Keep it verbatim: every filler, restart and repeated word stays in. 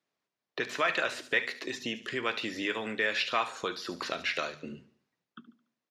Der zweite Aspekt ist die Privatisierung der Strafvollzugsanstalten.